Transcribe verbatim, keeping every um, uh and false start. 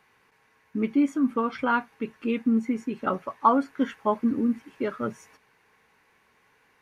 Mit diesem Vorschlag begeben Sie sich auf ausgesprochen unsicheres